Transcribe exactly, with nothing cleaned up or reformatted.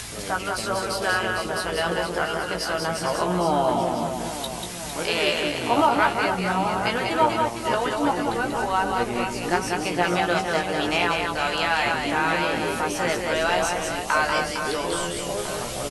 Los ojos claros, como solemos gustar las personas, son como, eh, como rápidos, ¿no? El último, lo último que estuve jugando, que casi que ya me los terminé, aunque todavía está en fase de prueba, es Hades dos.